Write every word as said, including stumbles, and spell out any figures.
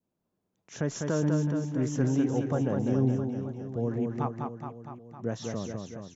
Tristan recently opened a new Boribap restaurant.